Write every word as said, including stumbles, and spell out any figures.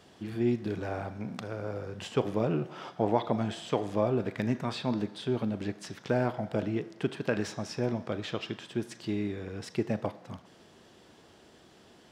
de la, euh, du survol. On va voir comme un survol avec une intention de lecture, un objectif clair. On peut aller tout de suite à l'essentiel, on peut aller chercher tout de suite ce qui est, euh, ce qui est important.